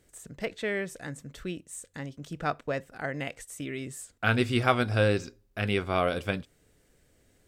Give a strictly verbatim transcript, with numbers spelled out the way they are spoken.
some pictures and some tweets, and you can keep up with our next series. And if you haven't heard any of our adventures